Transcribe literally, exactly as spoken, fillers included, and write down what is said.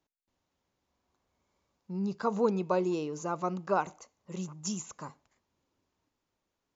никого не болею за авангард редиска